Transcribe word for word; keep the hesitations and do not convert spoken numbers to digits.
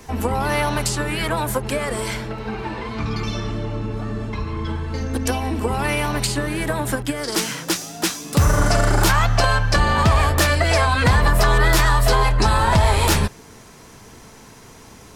Royal, make sure you don't forget it. But don't worry, I'll make sure you don't forget it.